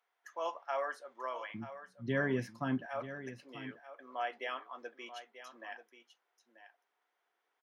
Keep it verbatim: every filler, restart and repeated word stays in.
Twelve hours of rowing. Hours of Darius rowing. climbed out Darius of the canoe climbed out and lied down on the beach to nap.